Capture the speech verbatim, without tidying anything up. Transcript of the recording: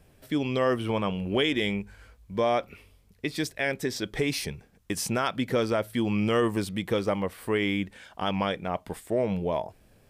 I feel nerves when I'm waiting, but it's just anticipation. It's not because I feel nervous because I'm afraid I might not perform well.